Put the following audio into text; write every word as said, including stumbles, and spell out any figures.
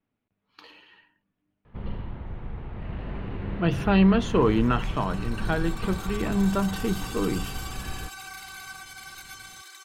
Mae thymus ŵyn a lloi yn cael eu cyfri yn danteithlwyr.